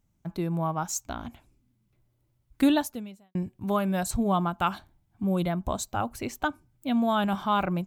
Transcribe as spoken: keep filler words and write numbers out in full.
kääntyy mua vastaan. Kyllästymisen voi myös huomata muiden postauksista, ja mua aina harmittaa